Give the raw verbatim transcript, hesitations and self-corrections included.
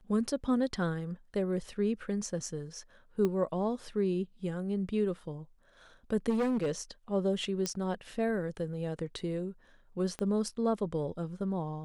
Once upon a time there were three princesses, who were all three young and beautiful. But the youngest, although she was not fairer than the other two, was the most lovable of them all.